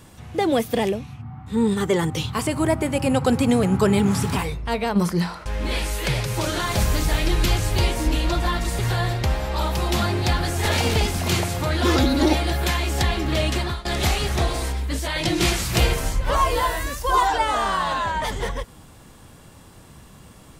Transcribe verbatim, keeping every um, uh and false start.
Demuéstralo. Mm, adelante. Asegúrate de que no continúen con el musical. Hagámoslo.